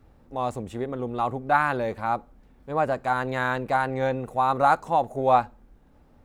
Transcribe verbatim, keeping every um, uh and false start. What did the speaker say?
มรสุมชีวิตมันรุมเร้าทุกด้านเลยครับไม่ว่าจะการงานการเงินความรักครอบครัว